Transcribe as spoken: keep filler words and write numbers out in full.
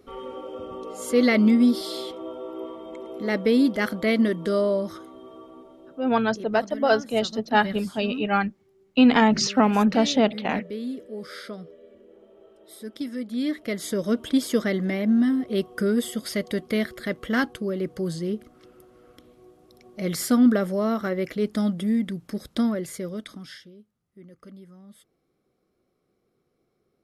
C'est la nuit. L'abbaye d'Ardenne dort. به مناسبت بازگشت تحریم‌های ایران این عکس را منتشر کرد. Ce qui veut dire qu'elle se replie sur elle-même et que sur cette terre très plate où elle est posée, elle semble avoir avec l'étendue d'où pourtant elle s'est retranchée une connivence.